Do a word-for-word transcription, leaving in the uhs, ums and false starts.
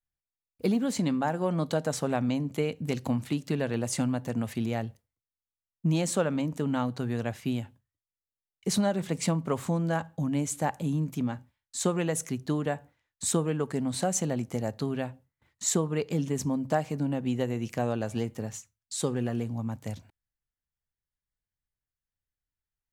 El libro, sin embargo, no trata solamente del conflicto y la relación materno-filial, ni es solamente una autobiografía. Es una reflexión profunda, honesta e íntima sobre la escritura, sobre lo que nos hace la literatura, sobre el desmontaje de una vida dedicado a las letras, sobre la lengua materna.